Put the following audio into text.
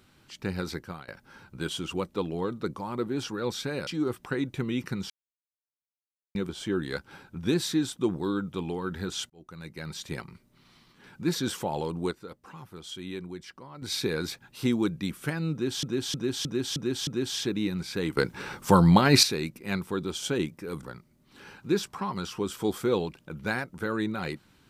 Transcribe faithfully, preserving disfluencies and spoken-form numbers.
to Hezekiah, "This is what the Lord, the God of Israel, says. You have prayed to me concerning of Assyria. This is the word the Lord has spoken against him." This is followed with a prophecy in which God says he would defend this, this, this, this, this, this city and save it, for my sake and for the sake of it. This promise was fulfilled that very night